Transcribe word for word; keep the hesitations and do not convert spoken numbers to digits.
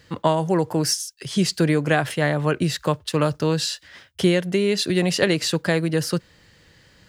a holokauszt historiográfiájával is kapcsolatos kérdés, ugyanis elég sokáig ugye a